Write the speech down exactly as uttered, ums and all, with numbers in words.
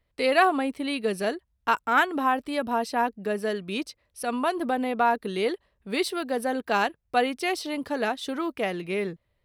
तेरह मैथिली गजल आ आन भारतीय भाषाक गजल बीच सम्बन्ध बनयबाक लेल विश्व गजलकार परिचय शृंखला शुरू कयल गेल।